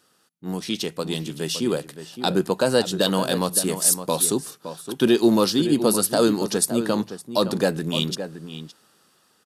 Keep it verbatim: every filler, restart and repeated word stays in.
Musicie podjąć wysiłek, aby pokazać daną emocję w sposób, który umożliwi pozostałym uczestnikom odgadnięcie.